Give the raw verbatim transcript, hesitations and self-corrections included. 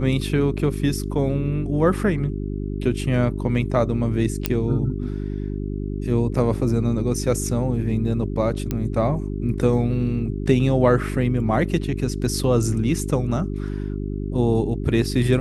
basicamente o que eu fiz com o Warframe, que eu tinha comentado uma vez que eu eu tava fazendo a negociação e vendendo Platinum e tal. Então tem o Warframe Market, que as pessoas listam, né, o, o preço, e geralmente